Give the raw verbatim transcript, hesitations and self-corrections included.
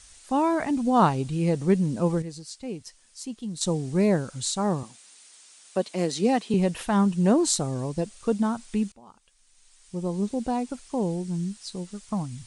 Far and wide he had ridden over his estates, seeking so rare a sorrow, but as yet he had found no sorrow that could not be bought with a little bag of gold and silver coin.